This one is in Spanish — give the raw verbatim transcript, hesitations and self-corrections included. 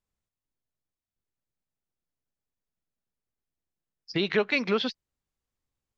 Sí, creo que incluso